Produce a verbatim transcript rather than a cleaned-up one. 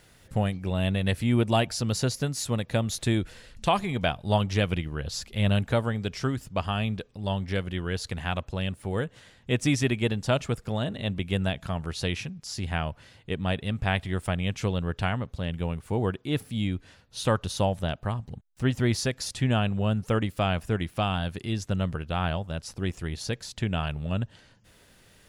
point, Glenn. And if you would like some assistance when it comes to talking about longevity risk and uncovering the truth behind longevity risk and how to plan for it, it's easy to get in touch with Glenn and begin that conversation, see how it might impact your financial and retirement plan going forward if you start to solve that problem. three three six, two nine one, three five three five is the number to dial. That's three three six, two nine one,